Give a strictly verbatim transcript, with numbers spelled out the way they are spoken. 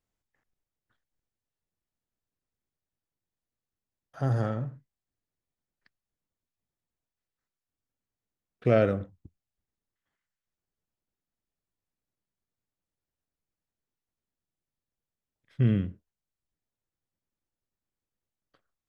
Ajá, claro. Hmm.